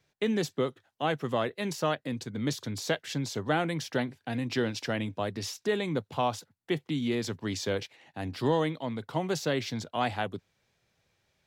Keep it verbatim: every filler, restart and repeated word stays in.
In this book, I provide insight into the misconceptions surrounding strength and endurance training by distilling the past fifty years of research and drawing on the conversations I had with